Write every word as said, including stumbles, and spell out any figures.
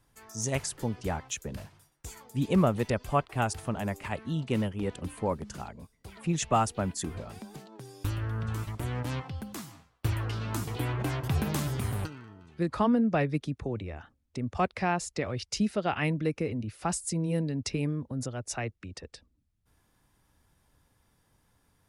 Sechs-Punkt-Jagdspinne. Wie immer wird der Podcast von einer K I generiert und vorgetragen. Viel Spaß beim Zuhören. Willkommen bei Wikipedia, dem Podcast, der euch tiefere Einblicke in die faszinierenden Themen unserer Zeit bietet.